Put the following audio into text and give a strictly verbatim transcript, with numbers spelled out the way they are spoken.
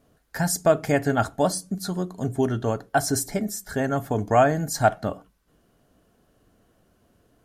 Kasper kehrte nach Boston zurück und wurde dort Assistenztrainer von Brian Sutter.